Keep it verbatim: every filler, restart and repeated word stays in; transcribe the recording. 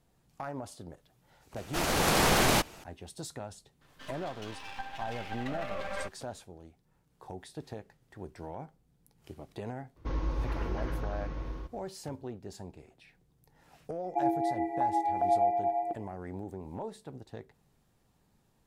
I must admit that you I just discussed and others I have never successfully coaxed a tick to withdraw, give up dinner, pick up a white flag, or simply disengage. All efforts at best have resulted in my removing most of the tick